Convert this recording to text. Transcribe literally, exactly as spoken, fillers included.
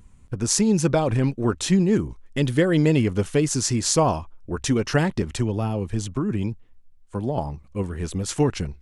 But the scenes about him were too new, and very many of the faces he saw were too attractive to allow of his brooding for long over his misfortune.